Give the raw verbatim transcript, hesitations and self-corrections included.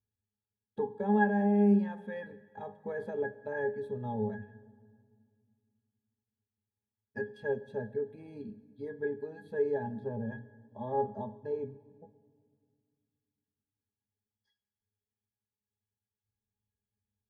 तुक्का मारा है या फिर आपको ऐसा लगता है कि सुना हुआ है? अच्छा अच्छा, क्योंकि ये बिल्कुल सही आंसर है और आपने